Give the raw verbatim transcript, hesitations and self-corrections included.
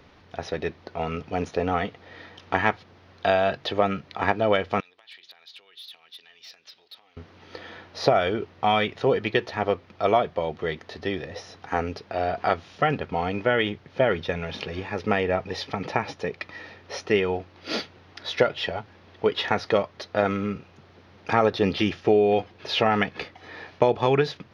as I did on Wednesday night, I have uh, to run. I have no way of running the batteries down a storage charge in any sensible time. So I thought it'd be good to have a, a light bulb rig to do this, and uh, a friend of mine very, very generously has made up this fantastic steel structure, which has got um, halogen G four ceramic bulb holders